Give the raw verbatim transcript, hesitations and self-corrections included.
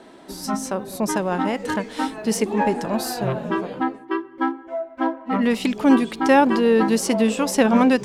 son savoir-être, de ses compétences. Euh, voilà. Le fil conducteur de, de ces deux jours, c'est vraiment de